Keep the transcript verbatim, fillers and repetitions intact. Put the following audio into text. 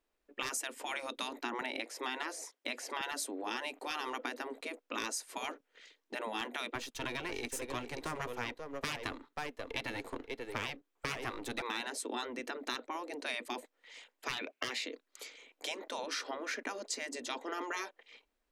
plus এর four হতো তার মানে x minus x minus one equal আমরা পাইতাম কি প্লাস four দেন one টা ওই পাশে চলে গেলে x ইকুয়াল কিন্তু আমরা five পাইতাম পাইতাম এটা দেখুন এটা five পাইতাম যদি minus one দিতাম তারপরও কিন্তু f of five আসে কিন্তু সমস্যাটা হচ্ছে যে যখন আমরা